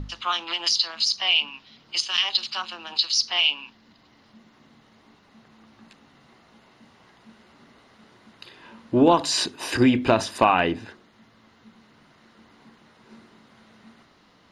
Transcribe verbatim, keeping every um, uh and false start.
The Prime Minister of Spain is the head of government of Spain. What's three plus five?